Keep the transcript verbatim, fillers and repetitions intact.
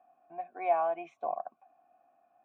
Reality Storm.